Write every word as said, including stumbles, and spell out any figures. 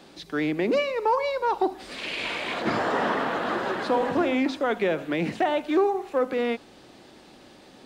screaming, emo, emo. So please forgive me. Thank you for being